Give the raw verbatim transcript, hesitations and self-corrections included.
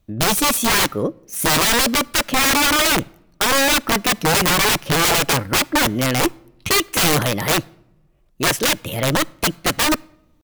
बीसीसीआईको सेवानिवृत्त खेलाडीहरूलाई अन्य क्रिकेट लिगहरूमा खेल्नबाट रोक्ने निर्णय ठिक चाहिँ होइन है। यसलाई धेरैमा तिक्तता